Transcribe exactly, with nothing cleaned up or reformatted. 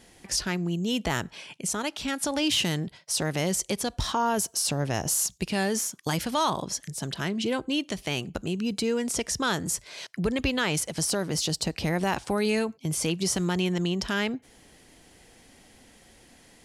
next time we need them. It's not a cancellation service. It's a pause service because life evolves and sometimes you don't need the thing, but maybe you do in six months. Wouldn't it be nice if a service just took care of that for you and saved you some money in the meantime?